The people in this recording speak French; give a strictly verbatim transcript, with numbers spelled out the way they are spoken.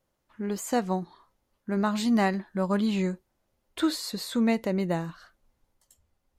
Le savant, le marginal, le religieux, tous se soumettent à Médard.